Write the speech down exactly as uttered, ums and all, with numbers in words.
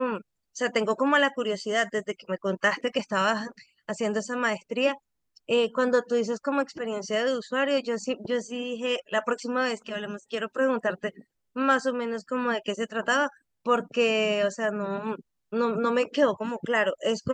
mm, o sea, tengo como la curiosidad desde que me contaste que estabas haciendo esa maestría. Eh, cuando tú dices como experiencia de usuario, yo sí, yo sí dije, la próxima vez que hablemos, quiero preguntarte más o menos como de qué se trataba, porque, o sea, no, no, no me quedó como claro. Es